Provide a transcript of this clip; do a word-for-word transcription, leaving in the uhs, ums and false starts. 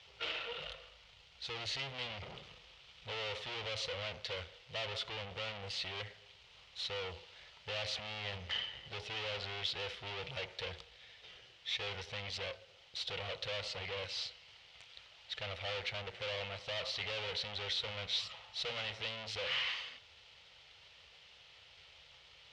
So this evening, there were a few of us that went to Bible school in Bern this year. So they asked me and the three others if we would like to share the things that stood out to us, I guess. It's kind of hard trying to put all my thoughts together. It seems there's so much, so many things that